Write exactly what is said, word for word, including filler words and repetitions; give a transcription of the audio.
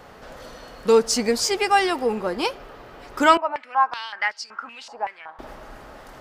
너 지금 시비 걸려고 온 거니? 그런 거면 돌아가. 나 지금 근무 시간이야.